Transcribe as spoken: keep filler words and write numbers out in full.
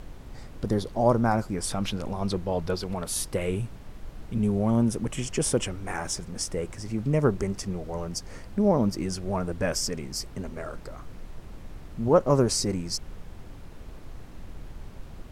But there's automatically assumptions that Lonzo Ball doesn't want to stay in New Orleans, which is just such a massive mistake, because if you've never been to New Orleans, New Orleans is one of the best cities in America. What other cities